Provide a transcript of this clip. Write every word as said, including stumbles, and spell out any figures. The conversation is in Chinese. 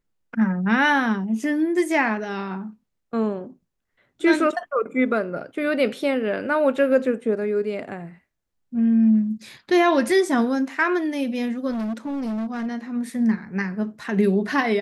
啊，真的假的？嗯，据那说是有剧本的，就有点骗人。那我这个就觉得有点哎。嗯，对呀，我正想问他们那边如果能通灵的话，那他们是哪哪个派流派呀？